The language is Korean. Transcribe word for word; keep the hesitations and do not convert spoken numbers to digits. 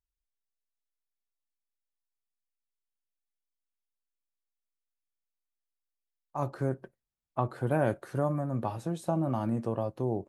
아, 그, 아, 그래. 그러면은 마술사는 아니더라도